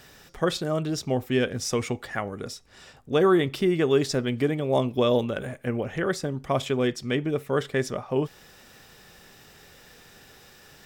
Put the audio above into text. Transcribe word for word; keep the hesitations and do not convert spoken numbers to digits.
Personality dysmorphia and social cowardice. Larry and Keeg at least have been getting along well, and that and what Harrison postulates may be the first case of a host